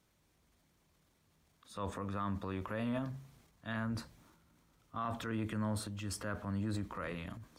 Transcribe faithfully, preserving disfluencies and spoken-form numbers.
So for example, Ukrainian, and after you can also just tap on use Ukrainian.